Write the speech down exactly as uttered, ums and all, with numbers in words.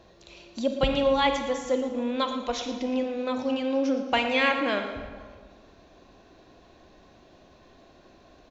Я поняла тебя, салют, нахуй пошлю, ты мне нахуй не нужен, понятно?